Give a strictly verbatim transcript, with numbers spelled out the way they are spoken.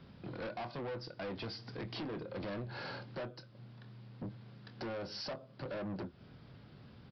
uh, afterwards I just uh, kill it again. But the sub um, the